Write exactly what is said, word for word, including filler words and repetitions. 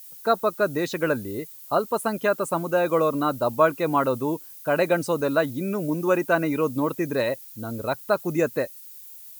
ಅಕ್ಕಪಕ್ಕ ದೇಶಗಳಲ್ಲಿ ಅಲ್ಪಸಂಖ್ಯಾತ ಸಮುದಾಯಗಳೋರ್ನ ದಬ್ಬಾಳ್ಕೆ ಮಾಡೋದು, ಕಡೆಗಣ್ಸೋದೆಲ್ಲ ಇನ್ನೂ ಮುಂದ್ವರಿತಾನೇ ಇರೋದ್ ನೋಡ್ತಿದ್ರೆ ನಂಗ್ ರಕ್ತ ಕುದಿಯತ್ತೆ.